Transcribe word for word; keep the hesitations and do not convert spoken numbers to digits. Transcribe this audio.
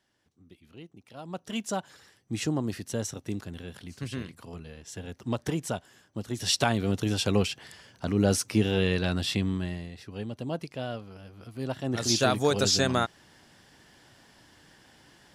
בעברית נקרא מטריצה, משום המפיצי הסרטים כנראה החליטו שלקרוא לסרט מטריצה, מטריצה שתיים ומטריצה שלוש, עלו להזכיר לאנשים שיעורי מתמטיקה, ולכן החליטו לקרוא לזה. אז שאהבו את השם